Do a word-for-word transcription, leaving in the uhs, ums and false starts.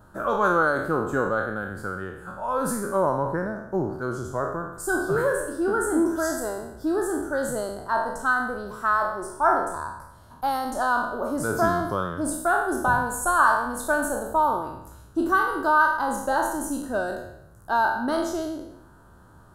Oh, by the way, I killed Joe back in nineteen seventy-eight. Oh, is he, oh, I'm okay now? Oh, that was just heartburn? So he was, he was in prison. He was in prison at the time that he had his heart attack. And um, his, friend, his friend was by his side, and his friend said the following. He kind of got, as best as he could, uh, mentioned